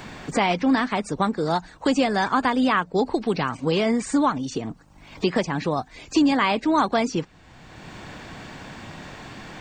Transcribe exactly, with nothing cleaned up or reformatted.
在中南海紫光阁会见了澳大利亚国库部长维恩斯旺一行。李克强说，近年来中澳关系